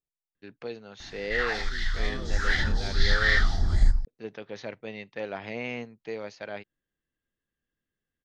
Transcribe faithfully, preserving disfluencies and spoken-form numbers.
Pues no sé, en el escenario le toca estar pendiente de la gente, va a estar ahí.